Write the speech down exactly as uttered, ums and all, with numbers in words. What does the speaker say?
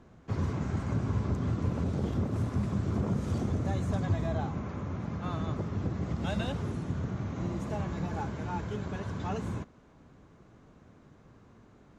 Istana Negara. Ah, mana? Istana Negara. Karena King Palace.